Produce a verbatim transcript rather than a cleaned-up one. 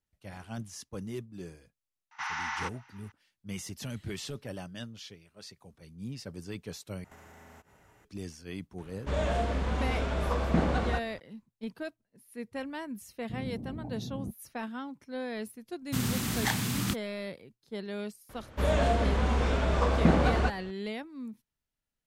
qu'elle rend disponible euh, c'est des jokes, là. Mais c'est-tu un peu ça qu'elle amène chez Ross et compagnie? Ça veut dire que c'est un plaisir pour elle? Ben, euh, écoute, c'est tellement différent. Il y a tellement de choses différentes, là. C'est toutes des nouveaux produits qu'elle, qu'elle a sortis, qu'elle, qu'elle aime.